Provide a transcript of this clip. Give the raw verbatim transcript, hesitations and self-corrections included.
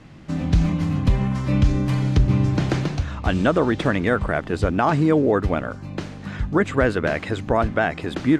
Another returning aircraft is a Nahi Award winner. Rich Rezabek has brought back his beautiful